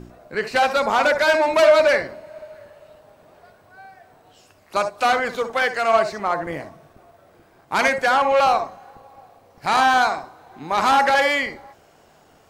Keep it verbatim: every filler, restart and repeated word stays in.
रिक्षाचं भाडं काय मुंबईमध्ये सत्तावीस रुपये करावं अशी मागणी आहे आणि त्यामुळं हा महागाई